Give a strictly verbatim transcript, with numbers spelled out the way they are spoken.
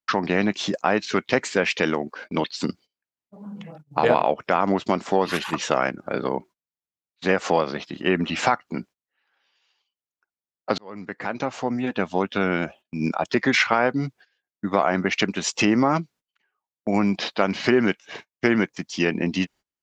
schon gerne K I zur Texterstellung nutzen. Aber ja. auch da muss man vorsichtig sein, also sehr vorsichtig, eben die Fakten. Also ein Bekannter von mir, der wollte einen Artikel schreiben über ein bestimmtes Thema und dann Filme, Filme zitieren in die